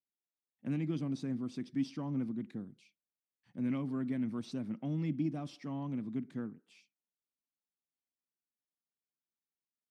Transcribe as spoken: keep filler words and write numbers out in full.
And then he goes on to say in verse six, be strong and of a good courage. And then over again in verse seven, only be thou strong and of a good courage.